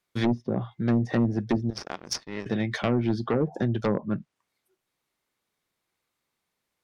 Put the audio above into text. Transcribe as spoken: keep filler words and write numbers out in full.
Vista maintains a business atmosphere that encourages growth and development.